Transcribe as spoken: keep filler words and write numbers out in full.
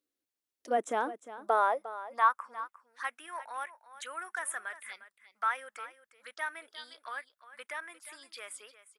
त्वचा, बाल, नाखून, हड्डियों और जोड़ों का समर्थन, बायोटिन, विटामिन ई और विटामिन सी जैसे